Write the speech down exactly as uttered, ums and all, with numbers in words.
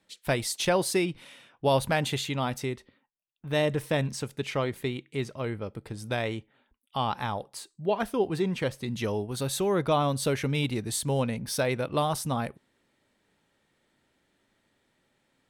face Chelsea, whilst Manchester United, their defence of the trophy is over because they are out. What I thought was interesting, Joel, was I saw a guy on social media this morning say that last night